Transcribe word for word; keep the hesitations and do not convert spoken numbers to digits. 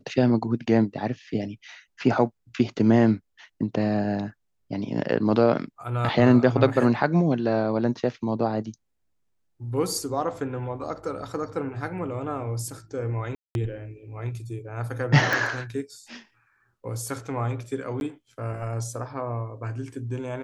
فيها مجهود جامد، عارف يعني، في حب، في اهتمام. انت يعني الموضوع انا احيانا بياخد انا اكبر من بحب. حجمه، ولا ولا انت شايف الموضوع عادي؟ بص، بعرف ان الموضوع اكتر اخد اكتر من حجمه لو انا وسخت مواعين كتير، يعني مواعين كتير. يعني انا فاكر قبل كده عملت بان كيكس وسخت مواعين كتير قوي، فالصراحه بهدلت الدنيا يعني.